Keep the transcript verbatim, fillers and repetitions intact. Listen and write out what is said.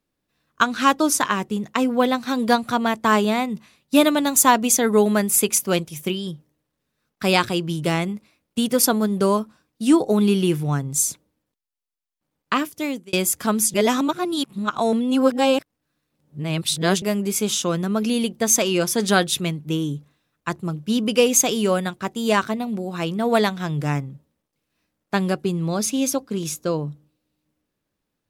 Ang hatol sa atin ay walang hanggang kamatayan. Yan naman ang sabi sa Romans six twenty-three. Kaya kaibigan, dito sa mundo, you only live once. After this comes galahamakanip nga omniwagay na yung desisyon na magliligtas sa iyo sa Judgment Day at magbibigay sa iyo ng katiyakan ng buhay na walang hanggan. Tanggapin mo si Hesukristo.